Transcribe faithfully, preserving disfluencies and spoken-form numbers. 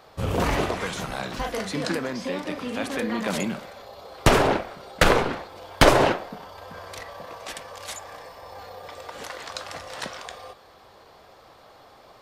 Poco personal. Atención. Simplemente te cruzaste en mi camino.